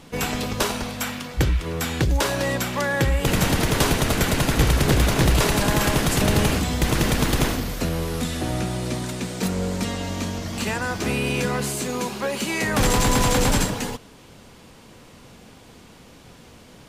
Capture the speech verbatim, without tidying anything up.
Can I be your superhero?